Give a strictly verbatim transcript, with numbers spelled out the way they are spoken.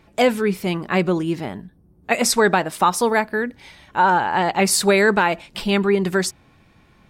everything I believe in. I swear by the fossil record. Uh, I swear by Cambrian diversity.